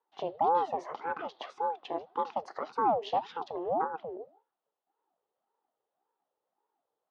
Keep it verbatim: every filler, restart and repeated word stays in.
чи биенээсээ салгаад ирчихсэн учраас дэлгэц галзуу юм шиг шааж өгнө.